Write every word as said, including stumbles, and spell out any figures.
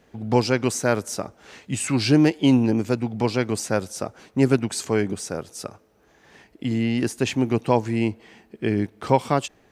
Bożego serca i służymy innym według Bożego serca, nie według swojego serca. I jesteśmy gotowi kochać